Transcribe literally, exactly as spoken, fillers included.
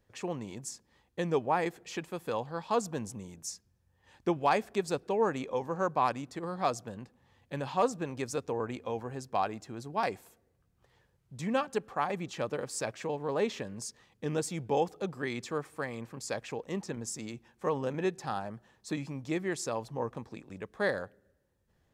sexual needs, and the wife should fulfill her husband's needs. The wife gives authority over her body to her husband, and the husband gives authority over his body to his wife. Do not deprive each other of sexual relations unless you both agree to refrain from sexual intimacy for a limited time so you can give yourselves more completely to prayer.